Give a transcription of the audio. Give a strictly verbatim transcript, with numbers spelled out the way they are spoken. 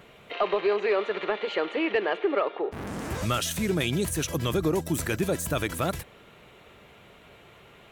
Obowiązujące w dwa tysiące jedenastym roku. Masz firmę i nie chcesz od nowego roku zgadywać stawek V A T?